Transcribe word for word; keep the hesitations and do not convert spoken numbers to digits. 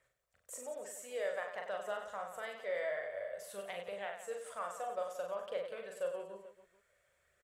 Simon, aussi, euh, vers quatorze heures trente-cinq, euh, sur Impératif français, on va recevoir quelqu'un de ce robot.